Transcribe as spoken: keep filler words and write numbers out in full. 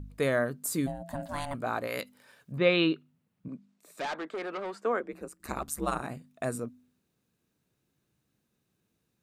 there to complain about it. They fabricated the whole story because cops lie as a